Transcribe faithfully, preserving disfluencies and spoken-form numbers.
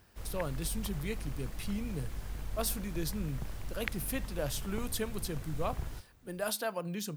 Historien, det synes jeg virkelig bliver pinende. Også fordi det er sådan, det er rigtig fedt, det der sløve tempo til at bygge op, men det er også der, hvor den ligesom